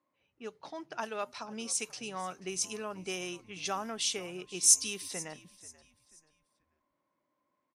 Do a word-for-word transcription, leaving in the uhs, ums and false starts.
Il compte alors parmi ses clients les Irlandais John O'Shea et Steve Finnan.